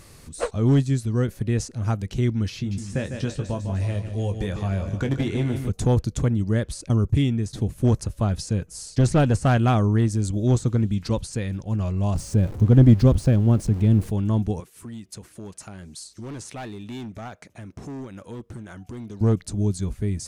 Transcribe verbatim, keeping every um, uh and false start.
I always use the rope for this and have the cable machine set just above my head or a bit higher. We're going to be aiming for twelve to twenty reps and repeating this for four to five sets. Just like the side lateral raises, we're also going to be drop setting on our last set. We're going to be drop setting once again for a number of three to four times. You want to slightly lean back and pull and open and bring the rope towards your face.